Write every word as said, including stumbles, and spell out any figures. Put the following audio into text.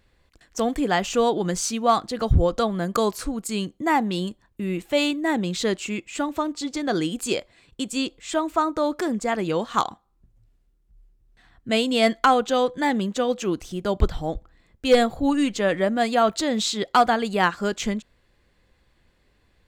总体来说，我们希望这个活动能够促进难民与非难民社区双方之间的理解，以及双方都更加的友好。每一年澳洲难民周主题都不同，便呼吁着人们要正视澳大利亚和全